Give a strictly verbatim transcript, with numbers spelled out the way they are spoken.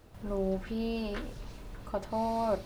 รู้พี่ขอโทษ